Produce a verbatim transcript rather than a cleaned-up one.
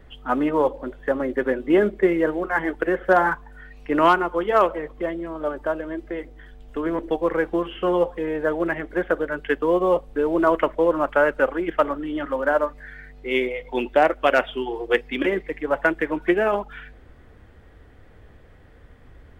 amigos, ¿cuánto se llama?, independientes y algunas empresas que nos han apoyado, que este año lamentablemente tuvimos pocos recursos eh, de algunas empresas, pero entre todos, de una u otra forma, a través de rifas, los niños lograron eh, juntar para su vestimenta, que es bastante complicado.